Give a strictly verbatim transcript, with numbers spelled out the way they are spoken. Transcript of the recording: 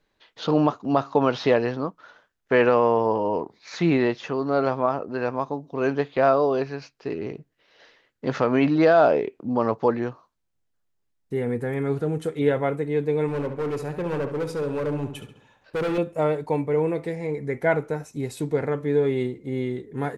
son más, más comerciales, ¿no? Pero sí, de hecho, una de las más, de las más concurrentes que hago es este, en familia, eh, Monopolio. Sí, a mí también me gusta mucho. Y aparte que yo tengo el Monopolio, sabes que el Monopolio se demora mucho. Pero yo a ver, compré uno que es en- de cartas y es súper rápido y, y ma-